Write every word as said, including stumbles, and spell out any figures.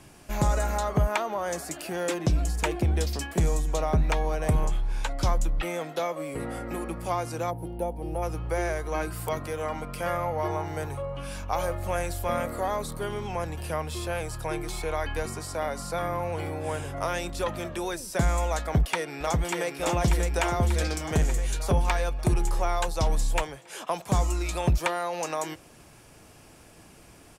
How to hide behind my insecurities, taking different pills, but I know it ain't. Cop the B M W, new deposit, I picked up another bag. Like fuck it, I'ma count while I'm in it. I hear planes flying, crowds screaming, money counting, chains clanking, shit. I guess that's how it sound when you win it. I ain't joking, do it sound like I'm kidding. I've been making like a thousand a minute. So high up through the clouds, I was swimming. I'm probably gonna drown when I'm